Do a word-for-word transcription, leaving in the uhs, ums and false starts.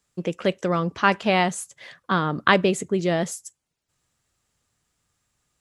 they clicked the wrong podcast. Um, I basically just